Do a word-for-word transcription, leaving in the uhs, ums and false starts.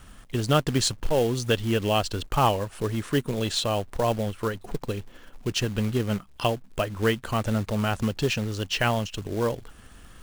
It is not to be supposed that he had lost his power, for he frequently solved problems very quickly, which had been given out by great continental mathematicians as a challenge to the world.